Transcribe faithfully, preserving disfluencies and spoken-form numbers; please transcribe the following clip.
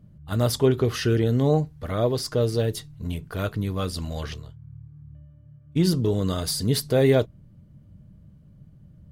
А насколько в ширину, право сказать, никак невозможно. Избы у нас не стоят